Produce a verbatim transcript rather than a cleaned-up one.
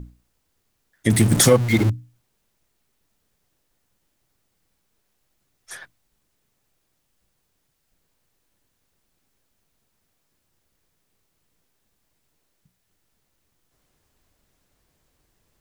انت بتربي ايه؟